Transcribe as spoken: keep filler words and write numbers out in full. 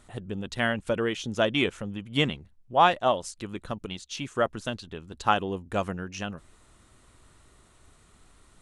had been the Terran Federation's idea from the beginning. Why else give the company's chief representative the title of Governor General?